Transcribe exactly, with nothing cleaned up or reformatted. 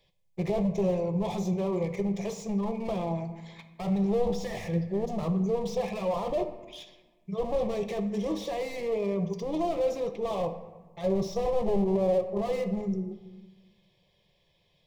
بجد محزن قوي، كده تحس ان هم عامل لهم سحر، فاهم؟ عامل لهم سحر او عمل ان هم ما يكملوش اي بطولة، لازم يطلعوا هيوصلوا للقريب من